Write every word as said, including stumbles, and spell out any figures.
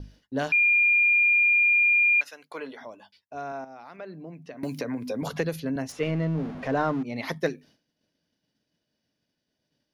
لا مثلا كل اللي حوله. آه عمل ممتع ممتع ممتع مختلف لأنه سينن وكلام يعني حتى